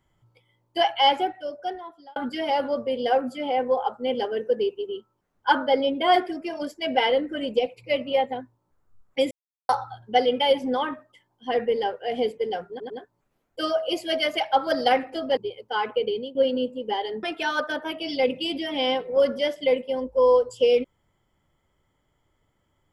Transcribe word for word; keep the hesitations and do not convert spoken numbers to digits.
तो as a token of love जो है वो बिलव्ड जो है वो अपने लवर को देती थी। अब बेलिंडा क्योंकि उसने बैरन को रिजेक्ट कर दिया था, Belinda is not her beloved his beloved ना, तो इस वजह से अब वो लड़ तो काट के देनी कोई नहीं थी बैरन में। क्या होता था कि लड़के जो हैं वो जस्ट लड़कियों को छेड़